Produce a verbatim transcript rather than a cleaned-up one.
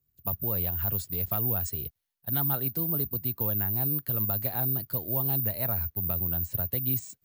Papua yang harus dievaluasi. Enam hal itu meliputi kewenangan Kelembagaan Keuangan Daerah Pembangunan Strategis,